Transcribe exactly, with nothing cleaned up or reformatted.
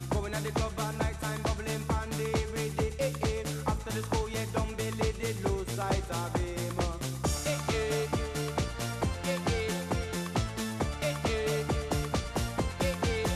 Going at the club at night time, bubbling pandy every day. Eh, eh. After the school, yeah, don't belly the low sight of him. Eh, eh. Eh, eh.